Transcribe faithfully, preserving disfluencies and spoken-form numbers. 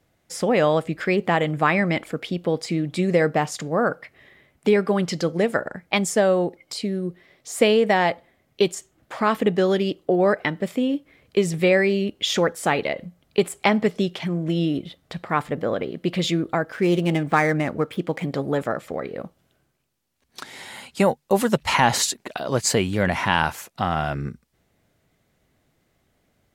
soil, if you create that environment for people to do their best work, they're going to deliver. And so to say that it's profitability or empathy is very short-sighted. It's empathy can lead to profitability because you are creating an environment where people can deliver for you. You know, over the past, uh, let's say, year and a half, um,